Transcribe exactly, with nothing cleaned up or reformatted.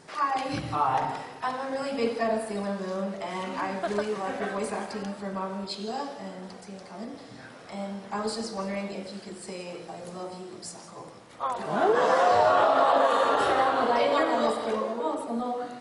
Hi. Hi. I'm a really big fan of Sailor Moon, and I really love your voice acting for Mamoru Uchiha and Tina Cullen. And I was just wondering if you could say, I love you, Usako. Oh.